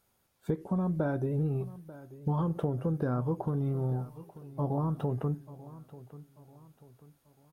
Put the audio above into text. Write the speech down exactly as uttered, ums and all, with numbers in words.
فکر کنم بعد این ما هم تونتون دعوا کنیم و آقا هم تونتون